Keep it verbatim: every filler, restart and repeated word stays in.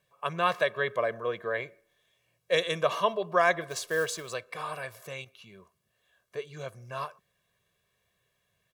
I'm not that great, but I'm really great. And, and the humble brag of this Pharisee was like, God, I thank you that you have not